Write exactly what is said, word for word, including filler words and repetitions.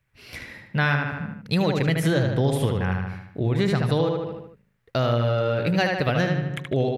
那因为我前面吃了很多笋啊，我就想说，呃，应该反正我